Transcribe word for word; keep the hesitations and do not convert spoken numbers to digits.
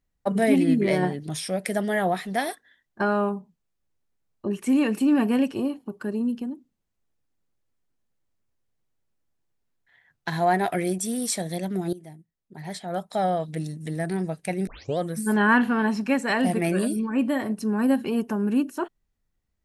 كبر ال- قلتيلي. المشروع كده مرة واحدة. اه قلتيلي قلتيلي مجالك ايه؟ فكريني كده. هو انا اوريدي شغالة معيدة، ملهاش علاقة بال... باللي انا بتكلم فيه ما خالص. انا عارفه، ما انا عشان كده سالتك. فاهماني؟ معيده؟ انت معيده في ايه؟ تمريض صح؟